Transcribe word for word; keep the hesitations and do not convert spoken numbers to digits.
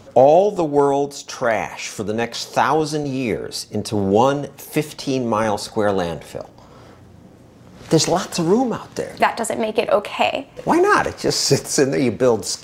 all the world's trash for the next thousand years into one fifteen mile square landfill. There's lots of room out there. That doesn't make it okay. Why not? It just sits in there, you build